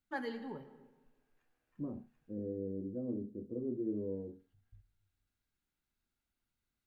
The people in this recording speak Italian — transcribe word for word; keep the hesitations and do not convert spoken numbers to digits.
Una delle due. Ma eh, diciamo che se proprio devo